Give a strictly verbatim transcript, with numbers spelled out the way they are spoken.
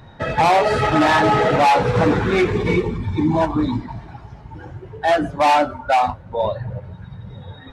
Horseman was completely immobile, as was the boy.